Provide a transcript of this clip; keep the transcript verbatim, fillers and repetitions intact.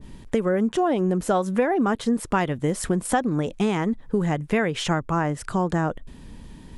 They were enjoying themselves very much in spite of this when suddenly Anne, who had very sharp eyes, called out,